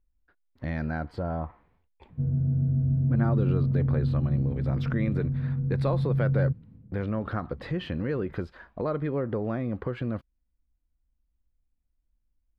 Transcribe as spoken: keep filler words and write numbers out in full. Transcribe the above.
And that's, uh, but now there's just, they play so many movies on screens, and it's also the fact that there's no competition, really, because a lot of people are delaying and pushing their